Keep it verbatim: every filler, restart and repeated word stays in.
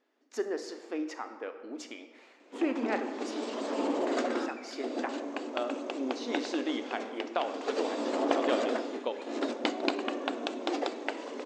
真的是非常的无情。最厉害的武器就是像先打，呃，武器是厉害，也到了，可是我还是要强调一点不够。